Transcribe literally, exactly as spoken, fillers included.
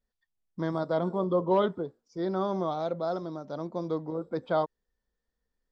Me mataron con dos golpes. Sí, no, me va a dar bala, me mataron con dos golpes, chao.